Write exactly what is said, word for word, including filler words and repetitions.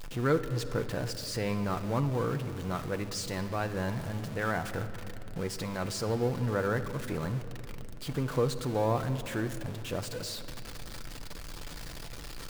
He wrote his protest, saying not one word he was not ready to stand by then and thereafter, wasting not a syllable in rhetoric or feeling, keeping close to law and truth and justice.